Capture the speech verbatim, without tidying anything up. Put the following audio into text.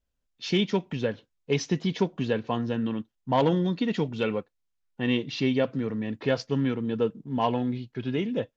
Şeyi çok güzel. Estetiği çok güzel Fanzendo'nun. Malong'unki de çok güzel bak. Hani şey yapmıyorum yani kıyaslamıyorum ya da Malong'unki kötü değil de.